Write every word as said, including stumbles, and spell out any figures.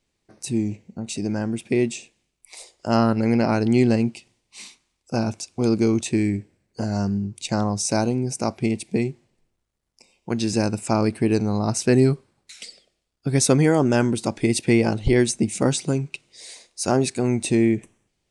to actually the members page, and I'm going to add a new link that will go to um, channel settings.php, which is uh, the file we created in the last video. Okay, so I'm here on members.php, and here's the first link. So I'm just going to